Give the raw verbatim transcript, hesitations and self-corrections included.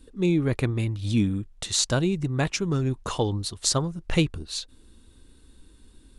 let me recommend you to study the matrimonial columns of some of the papers.